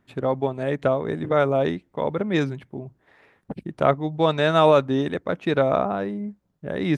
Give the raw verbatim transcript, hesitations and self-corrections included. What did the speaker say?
tirar o boné e tal, ele vai lá e cobra mesmo, tipo, e tá com o boné na aula dele é pra tirar e é isso.